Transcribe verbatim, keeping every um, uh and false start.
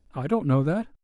I don't know that.